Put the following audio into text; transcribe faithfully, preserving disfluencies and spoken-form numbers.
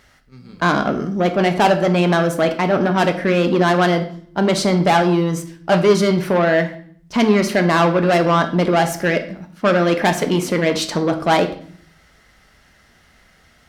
Mm-hmm. Um, like when I thought of the name, I was like, I don't know how to create, you know, I wanted a mission, values, a vision for ten years from now. What do I want Midwest Grit, formerly CrossFit Eastern Ridge, to look like?